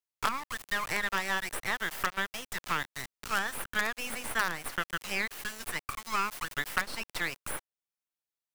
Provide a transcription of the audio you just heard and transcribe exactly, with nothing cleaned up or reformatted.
all with no antibiotics ever from our maid department. Plus, grab easy sides for prepared foods and cool off with refreshing drinks.